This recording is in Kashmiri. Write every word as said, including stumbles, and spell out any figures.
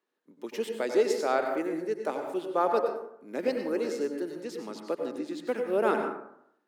بہٕ چھُس پزے صارفینن ہٕنٛدِ تحفظ باپت نوین مٲلی ضٲبطن ہٕنٛدس مثبت نتیجس پٮ۪ٹھ حٲران۔